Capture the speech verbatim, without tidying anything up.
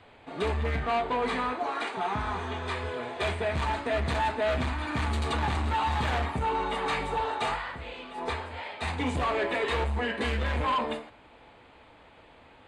Looking up on your time, they say I said nothing. Tú sabes que yo fui primero.